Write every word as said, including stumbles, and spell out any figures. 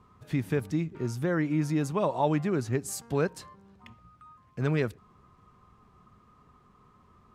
P fifty is very easy as well. All we do is hit split, and then we have